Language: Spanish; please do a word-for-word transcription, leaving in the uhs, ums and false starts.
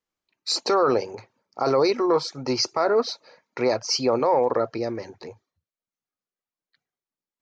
Sterling, al oír los disparos, reaccionó rápidamente.